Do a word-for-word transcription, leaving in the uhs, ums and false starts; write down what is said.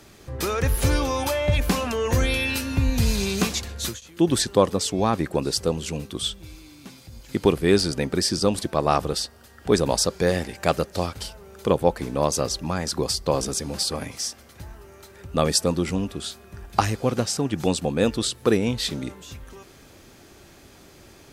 Tudo se torna suave quando estamos juntos. E por vezes nem precisamos de palavras, pois a nossa pele, cada toque, provoca em nós as mais gostosas emoções. Não estando juntos, a recordação de bons momentos preenche-me.